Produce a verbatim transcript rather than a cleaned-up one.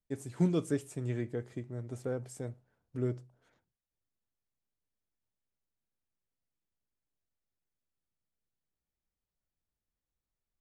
Jetzt nicht hundertsechzehn-jähriger Krieg nennen, das wäre ein bisschen blöd.